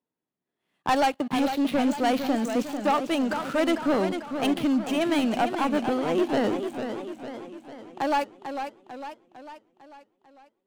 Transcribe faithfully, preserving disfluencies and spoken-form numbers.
I like the Passion Translation, so stop being critical and condemning of other believers. I like, I like, I like, I like, I like, I like.